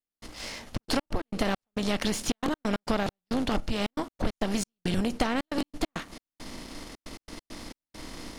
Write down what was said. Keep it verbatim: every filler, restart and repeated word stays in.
Purtroppo l'intera famiglia cristiana non ha ancora raggiunto appieno questa visibile unità nella verità.